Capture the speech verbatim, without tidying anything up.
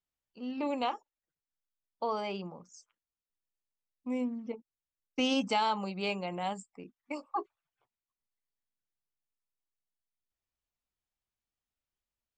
¿Luna o Deimos? Mm, ya. Sí, ya, muy bien, ganaste.